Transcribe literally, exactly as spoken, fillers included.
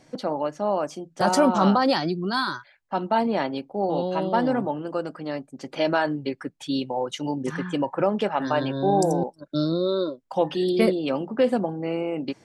적어서 나처럼 진짜 반반이 아니구나. 반반이 아니고 반반으로 어, 먹는 거는 그냥 진짜 대만 밀크티, 뭐 중국 밀크티 아, 뭐 그런 게 아, 반반이고 음. 그, 거기 영국에서 먹는